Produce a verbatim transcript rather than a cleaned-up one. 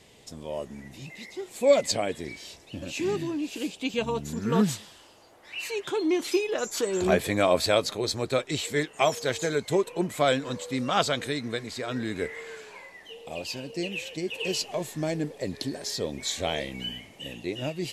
worden. Wie bitte? Vorzeitig. Ich höre wohl nicht richtig, Herr Hotzenplotz. Sie können mir viel erzählen. Drei Finger aufs Herz, Großmutter. Ich will auf der Stelle tot umfallen und die Masern kriegen, wenn ich Sie anlüge. Außerdem steht es auf meinem Entlassungsschein. Den habe ich